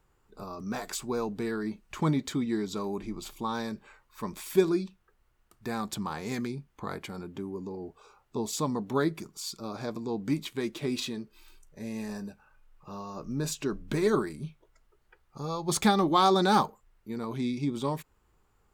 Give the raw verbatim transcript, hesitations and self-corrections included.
uh, Maxwell Berry, twenty-two years old. He was flying from Philly down to Miami, probably trying to do a little little summer break, uh, have a little beach vacation. And uh, Mister Berry uh, was kind of wilding out. You know, he, he was on